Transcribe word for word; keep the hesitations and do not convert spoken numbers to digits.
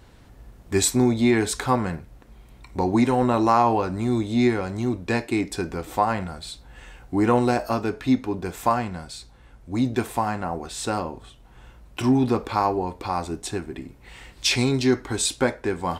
This new year is coming, but we don't allow a new year, a new decade to define us. We don't let other people define us. We define ourselves through the power of positivity. Change your perspective on